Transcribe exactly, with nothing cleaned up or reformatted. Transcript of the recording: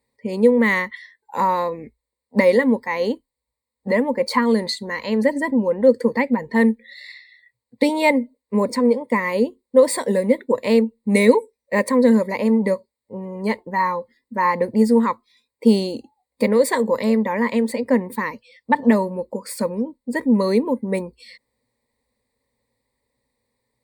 Thế nhưng mà uh, đấy là một cái đấy là một cái challenge mà em rất rất muốn được thử thách bản thân. Tuy nhiên, một trong những cái nỗi sợ lớn nhất của em, nếu uh, trong trường hợp là em được um, nhận vào và được đi du học, thì cái nỗi sợ của em đó là em sẽ cần phải bắt đầu một cuộc sống rất mới một mình.